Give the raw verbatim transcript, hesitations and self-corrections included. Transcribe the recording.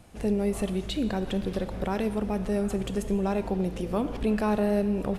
De noi servicii în cadrul Centrului de Recuperare, e vorba de un serviciu de stimulare cognitivă, prin care